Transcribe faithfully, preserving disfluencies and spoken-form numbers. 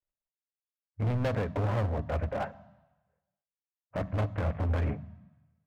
みんなでご飯を食べた。集まって遊んだり、